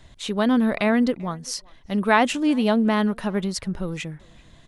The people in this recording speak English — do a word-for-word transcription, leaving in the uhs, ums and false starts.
She went on her errand at once, and gradually the young man recovered his composure.